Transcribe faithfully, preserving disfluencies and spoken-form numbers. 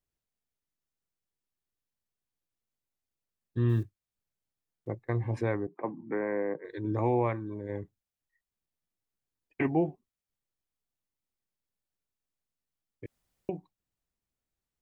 امم مكانها ثابت. طب آه، اللي هو التربو.